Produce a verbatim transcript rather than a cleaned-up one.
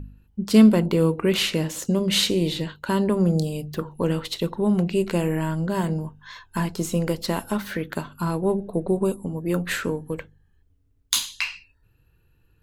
Jemba Deogratius n'omushaija kandi omunyeeto orahukire kuba omugiiga rurangaanwa aha kizinga kya Africa ahabw'obukugu bwe omu by'obushuuburo.